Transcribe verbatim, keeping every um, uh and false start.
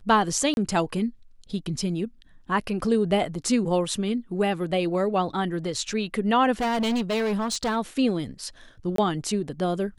By the same token," he continued, "I conclude that the two horsemen, whoever they were while under this tree, could not have had any very hostile feelings, the one to the other.